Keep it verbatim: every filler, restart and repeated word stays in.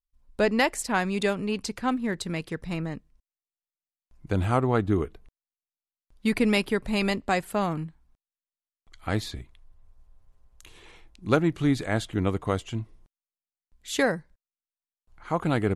But next time you don't need to come here to make your payment. Then how do I do it? You can make your payment by phone. I see. Let me please ask you another question. Sure. How can I get a